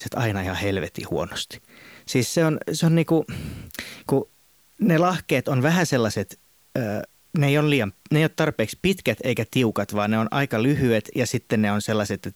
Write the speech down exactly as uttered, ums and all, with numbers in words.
Sitten aina ihan helvetin huonosti. Siis se on, se on niinku, kun ne lahkeet on vähän sellaiset, ö, ne ei ole liian, ne ei ole tarpeeksi pitkät eikä tiukat, vaan ne on aika lyhyet ja sitten ne on sellaiset, että